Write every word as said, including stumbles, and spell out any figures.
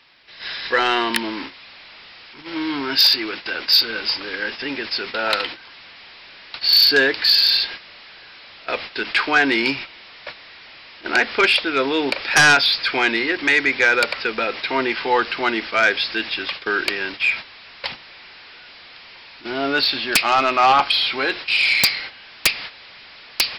from, um, let's see what that says there. I think it's about six up to twenty, and I pushed it a little past twenty. It maybe got up to about twenty-four, twenty-five stitches per inch. Now this is your on and off switch.